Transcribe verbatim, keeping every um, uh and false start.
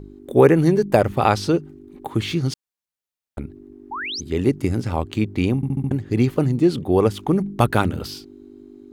کورٮ۪ن ہٕنٛدِ طرفہٕ آسہٕ خوشی ہٕنٛز ییٚلہ تہنٛز ہاکی ٹیم حریفن ہٕنٛدس گولس کُن پکان ٲس۔